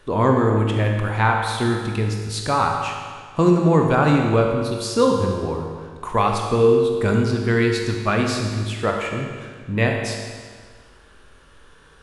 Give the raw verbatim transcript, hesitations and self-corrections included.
The armor, which had perhaps served against the Scotch, hung the more valued weapons of Sylvan war: crossbows, guns of various device and construction, nets,